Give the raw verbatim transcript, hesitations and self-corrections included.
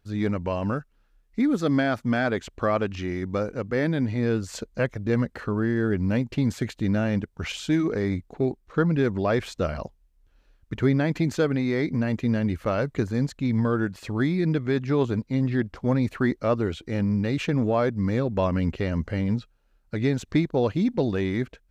the Unabomber. He was a mathematics prodigy, but abandoned his academic career in nineteen sixty-nine to pursue a, quote, primitive lifestyle. Between nineteen seventy-eight and nineteen ninety-five, Kaczynski murdered three individuals and injured twenty-three others in nationwide mail bombing campaigns against people he believed